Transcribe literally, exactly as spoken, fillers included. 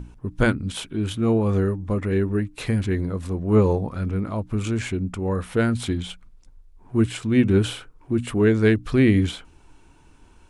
Repentance is no other but a recanting of the will and an opposition to our fancies, which lead us which way they please.